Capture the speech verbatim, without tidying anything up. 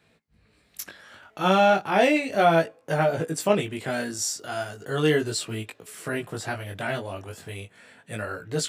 Uh, I uh, uh, it's funny because uh, earlier this week Frank was having a dialogue with me in our Discord